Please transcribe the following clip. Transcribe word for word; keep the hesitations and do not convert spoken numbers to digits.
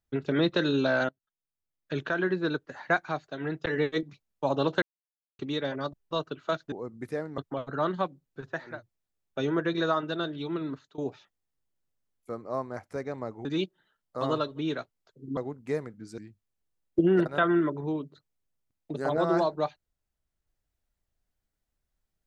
من كمية ال- الكالوريز اللي بتحرقها في تمرينة الرجل وعضلات كبيرة، يعني عضلة الفخذ بتعمل بتمرنها بتحرق. ايوه فيوم الرجل ده عندنا اليوم المفتوح، فاهم، اه محتاجة مجهود. دي عضلة اه كبيرة. مجهود جامد بالذات دي. مم، يعني انا بتعمل مجهود، يعني بتعوضه انا بقى براحتك.